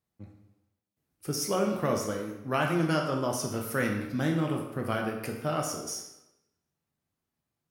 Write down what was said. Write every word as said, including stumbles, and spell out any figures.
For Sloane Crosley, writing about the loss of a friend may not have provided catharsis.